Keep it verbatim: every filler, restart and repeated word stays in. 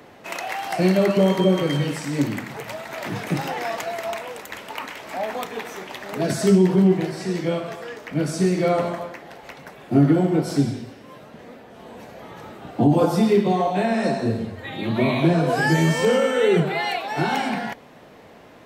Sem nou pronto não, presentinho. Merci beaucoup, merci les gars. Merci les gars. Un gros merci. On va dire les barmaids. Les barmaids, c'est bien sûr. Hein?